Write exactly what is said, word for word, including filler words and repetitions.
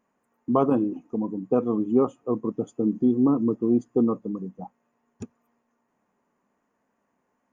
Va tenir com a comtat religiós el protestantisme metodista nord-americà.